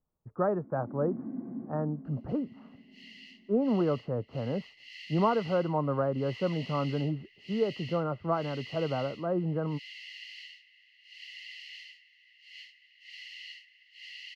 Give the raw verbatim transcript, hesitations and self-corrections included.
greatest athletes and competes in wheelchair tennis. You might have heard him on the radio so many times, and he's here to join us right now to chat about it. Ladies and gentlemen,